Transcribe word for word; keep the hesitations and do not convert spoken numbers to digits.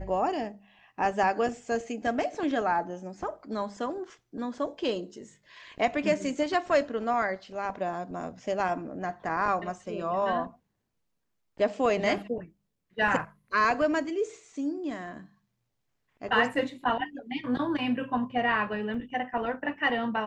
agora, as águas assim também são geladas, não são, não são, não são quentes. É porque assim, Uhum. você já foi pro norte, lá pra, ma- sei lá, Natal, Já fui, Maceió? aham. Já foi, Já né? fui. Já. A água é uma delicinha. É Ah, se eu gostoso. te falar, eu nem- não lembro como que era a água. Eu lembro que era calor pra caramba